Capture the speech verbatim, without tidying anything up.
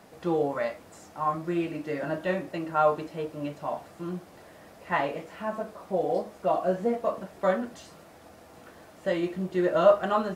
adore it. I really do, and I don't think I will be taking it off. Okay, it has of course got a zip up the front, so you can do it up, and on the